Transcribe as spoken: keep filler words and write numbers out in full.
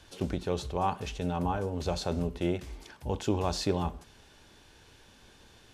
Zastupiteľstva ešte na májovom zasadnutí odsúhlasila